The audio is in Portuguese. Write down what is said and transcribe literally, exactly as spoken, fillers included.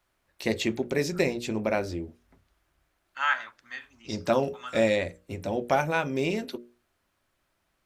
que é tipo o presidente no Brasil. Ah, é o primeiro-ministro, Então, comanda tudo. é, então o parlamento